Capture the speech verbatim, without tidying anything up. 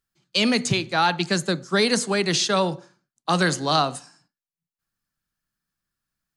imitate God, because the greatest way to show others love